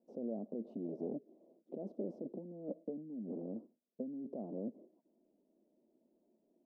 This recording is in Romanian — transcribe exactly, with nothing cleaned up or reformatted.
să le aprecieze și astfel să pună în umbră, în uitare,